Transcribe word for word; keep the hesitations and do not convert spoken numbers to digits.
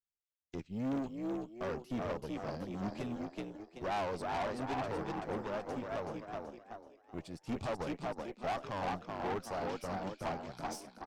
If you, you are a T-Public fan, you can, you can browse our inventory over at T-Public, which is T Public dot com forward slash podcast.